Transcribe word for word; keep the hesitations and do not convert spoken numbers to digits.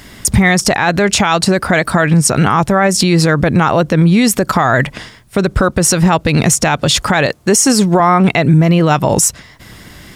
parents to add their child to the credit card as an authorized user, but not let them use the card for the purpose of helping establish credit. This is wrong at many levels.